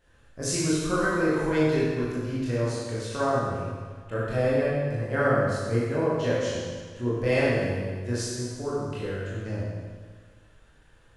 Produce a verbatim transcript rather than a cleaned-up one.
As he was perfectly acquainted with the details of gastronomy, D'Artagnan and Aramis made no objection to abandoning this important care to him.